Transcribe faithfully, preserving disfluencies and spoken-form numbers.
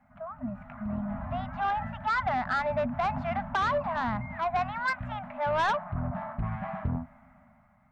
Dawn is coming. They join together on an adventure to find her. Has anyone seen Pillow?